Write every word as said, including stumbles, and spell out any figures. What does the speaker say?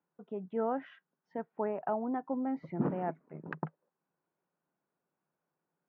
porque Josh se fue a una convención de arte.